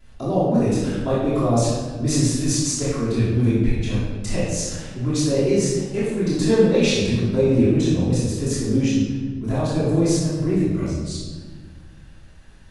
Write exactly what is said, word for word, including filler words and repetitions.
Along with it might be classed Missus Fisk's decorative moving picture Tess, in which there is every determination to convey the original Missus Fisk illusion without her voice and breathing presence.